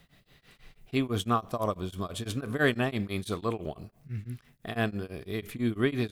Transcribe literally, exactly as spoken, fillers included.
he was not thought of as much. His very name means a little one. Mm-hmm. And if you read his